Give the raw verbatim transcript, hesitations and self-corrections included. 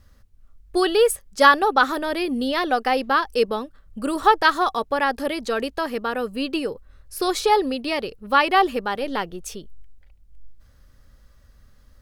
Police ଯାନବାହନରେ ନିଆଁ ଲଗାଇବା ଏବଂ ଗୃହଦାହ ଅପରାଧରେ ଜଡ଼ିତ ହେବାର ଭିଡିଓ ସୋସିଆଲ ମିଡିଆରେ ଭାଇରାଲ୍ ହେବାରେ ଲାଗିଛି ।